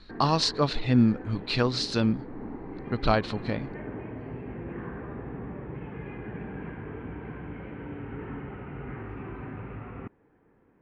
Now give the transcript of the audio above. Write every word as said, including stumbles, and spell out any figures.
Ask of him who kills them, replied Fouquet.